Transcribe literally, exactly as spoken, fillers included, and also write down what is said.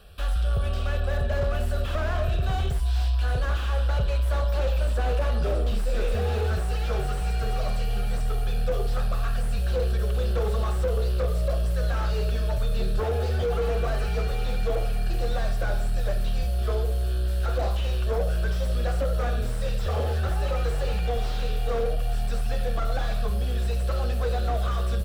Just living my life for music.